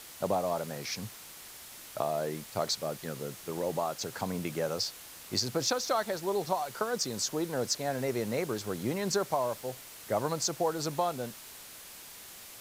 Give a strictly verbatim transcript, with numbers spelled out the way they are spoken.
about automation. Uh, he talks about, you know, the, the robots are coming to get us. He says, but such talk has little talk currency in Sweden or its Scandinavian neighbors, where unions are powerful, government support is abundant,